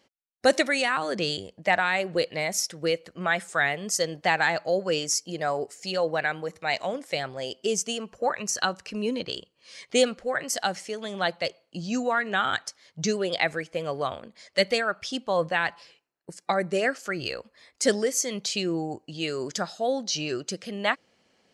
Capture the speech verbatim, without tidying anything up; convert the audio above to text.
But the reality that I witnessed with my friends and that I always, you know, feel when I'm with my own family is the importance of community, the importance of feeling like that you are not doing everything alone, that there are people that are there for you, to listen to you, to hold you, to connect